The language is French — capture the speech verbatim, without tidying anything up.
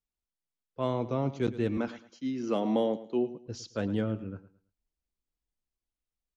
pendant que des marquises en manteaux espagnols